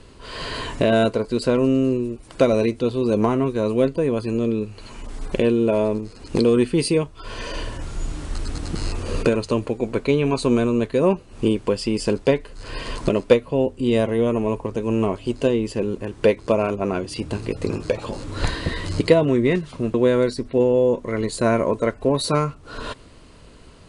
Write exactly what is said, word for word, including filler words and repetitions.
Eh, traté de usar un taladrito esos de mano que das vuelta y va haciendo el, el, uh, el orificio, pero está un poco pequeño, más o menos me quedó. Y pues sí hice el peck, bueno, peck hole, y arriba nomás lo corté con una navajita y hice el, el peck para la navecita que tiene un peck hole y queda muy bien. Voy a ver si puedo realizar otra cosa.